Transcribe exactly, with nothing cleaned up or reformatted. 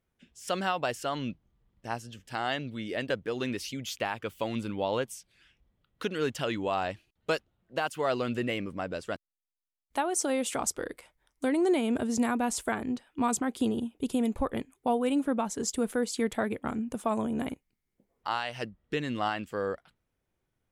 Somehow, by some passage of time, we end up building this huge stack of phones and wallets. Couldn't really tell you why, but that's where I learned the name of my best friend. That was Sawyer Strasberg. Learning the name of his now best friend, Moz Marchini, became important while waiting for buses to a first-year Target run the following night. I had been in line for